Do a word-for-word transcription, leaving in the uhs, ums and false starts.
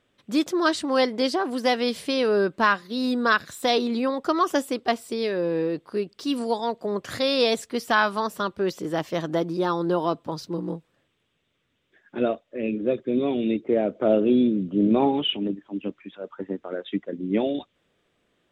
Dites-moi, Shmuel, déjà, vous avez fait euh, Paris, Marseille, Lyon. Comment ça s'est passé euh, que, Qui vous rencontrez? Est-ce que ça avance un peu, ces affaires d'Aliyah en Europe en ce moment? Alors, exactement, on était à Paris dimanche. On est descendu plus après par la suite à Lyon.